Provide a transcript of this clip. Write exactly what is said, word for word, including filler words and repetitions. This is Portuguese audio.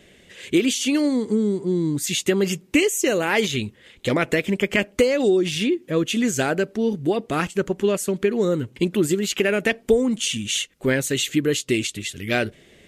Eles tinham um, um, um sistema de tecelagem, que é uma técnica que até hoje é utilizada por boa parte da população peruana. Inclusive, eles criaram até pontes com essas fibras têxteis, tá ligado?